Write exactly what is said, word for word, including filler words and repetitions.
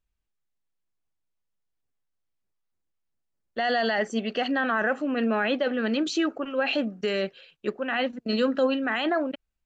لا لا لا، سيبك، احنا نعرفهم المواعيد قبل ما نمشي، وكل واحد آه، يكون عارف ان اليوم طويل معانا.